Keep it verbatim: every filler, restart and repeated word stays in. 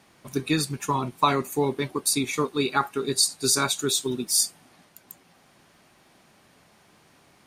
The Gizmotron filed for bankruptcy shortly after its disastrous release.